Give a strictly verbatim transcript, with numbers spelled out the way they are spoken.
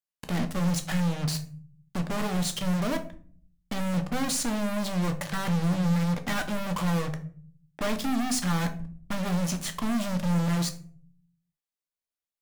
that those pains. The body was kindled, and the poor silly miserable Cardi remained out in the cold, breaking his heart over his exclusion from the most